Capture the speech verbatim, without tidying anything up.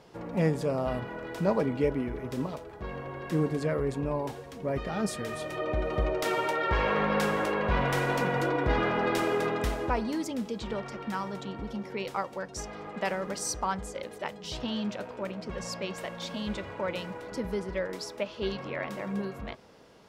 and uh, nobody gave you a map. Because there is no right answers. By using digital technology, we can create artworks that are responsive, that change according to the space, that change according to visitors' behavior and their movement.